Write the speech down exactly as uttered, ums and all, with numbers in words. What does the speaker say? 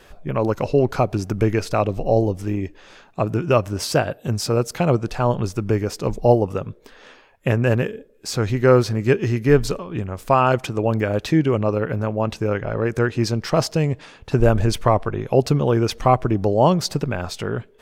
you know, like a whole cup is the biggest out of all of the of the of the set, and so that's kind of the talent was the biggest of all of them. And then it, so he goes and he get, he gives, you know, five to the one guy, two to another, and then one to the other guy. Right there, he's entrusting to them his property. Ultimately, this property belongs to the master,